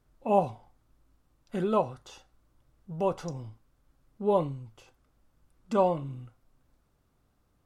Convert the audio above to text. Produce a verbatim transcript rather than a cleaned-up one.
Oh, a lot, bottle, want, done.